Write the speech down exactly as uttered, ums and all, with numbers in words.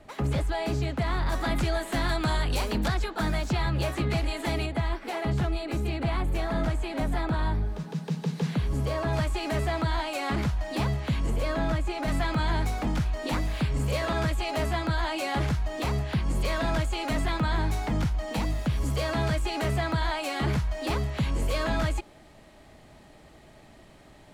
Все свои счета оплатила сама. Я не плачу по ночам, я теперь не занята. Хорошо мне без тебя, сделала себя сама. Сделала себя сама я, я сделала себя сама. Я сделала себя сама я, я сделала себя сама. Я сделала себя сама я, я сделала себя.